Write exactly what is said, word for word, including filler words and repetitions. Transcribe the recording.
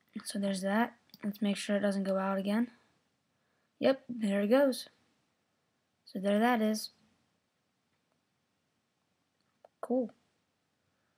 So there's that. Let's make sure it doesn't go out again. Yep, there it goes. So there that is. Cool.